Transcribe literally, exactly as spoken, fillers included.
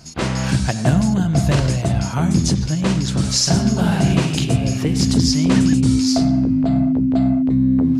I know I'm very hard to please. Will somebody keep this disease?